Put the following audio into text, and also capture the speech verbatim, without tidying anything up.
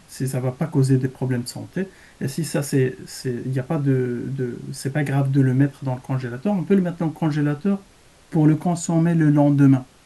si ça ne va pas causer des problèmes de santé. Et si ça, c'est, il n'y a pas de, de c'est pas grave de le mettre dans le congélateur, on peut le mettre dans le congélateur pour le consommer le lendemain.